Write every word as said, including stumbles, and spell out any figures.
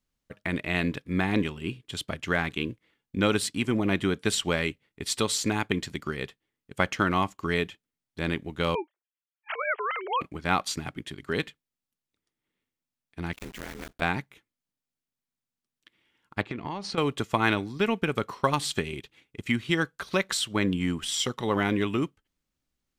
and end manually just by dragging. Notice even when I do it this way, it's still snapping to the grid. If I turn off grid, then it will go without snapping to the grid. And I can drag that back. I can also define a little bit of a crossfade. If you hear clicks when you circle around your loop,